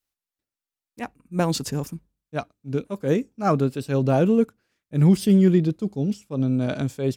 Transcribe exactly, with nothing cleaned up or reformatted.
Ja, bij ons hetzelfde. Ja, oké. Okay. Nou, dat is heel duidelijk. En hoe zien jullie de toekomst van een, een Facebook